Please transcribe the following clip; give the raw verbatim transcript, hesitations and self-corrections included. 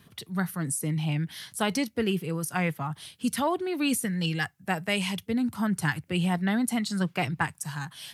referencing him. So I did believe it was over. He told me recently like, that they had been in contact, but he had no intentions of getting back to her.